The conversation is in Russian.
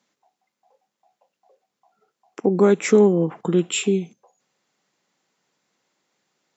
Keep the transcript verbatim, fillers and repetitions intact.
пугачева включи